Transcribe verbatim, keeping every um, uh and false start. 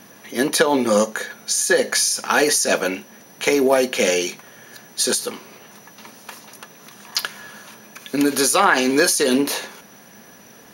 Intel N U C six i seven K Y K system. In the design, this end